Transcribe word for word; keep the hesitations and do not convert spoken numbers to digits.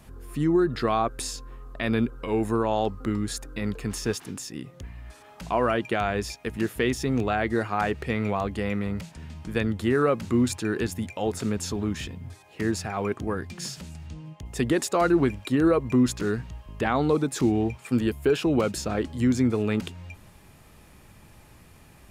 fewer drops, and an overall boost in consistency. Alright guys, if you're facing lag or high ping while gaming, then GearUp Booster is the ultimate solution. Here's how it works. To get started with GearUp Booster, download the tool from the official website using the link